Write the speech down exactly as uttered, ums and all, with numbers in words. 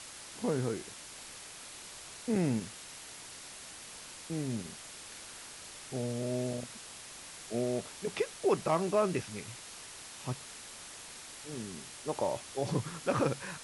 はいはい。うん。うん。おー、おー、でも結構弾丸ですね。は、うん。なんか、お、なんか、